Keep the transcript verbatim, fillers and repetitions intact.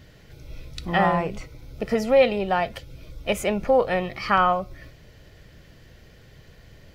Right. Um, because really, like, it's important how